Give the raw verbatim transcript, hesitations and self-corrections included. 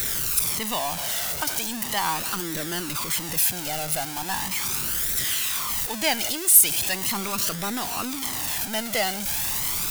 det var att det inte är andra människor som definierar vem man är. Och den insikten kan låta banal, men den